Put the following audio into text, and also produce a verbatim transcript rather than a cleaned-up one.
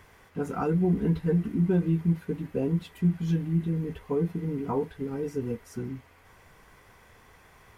Das Album enthält überwiegend für die Band typische Lieder mit häufigen Laut-Leise-Wechseln.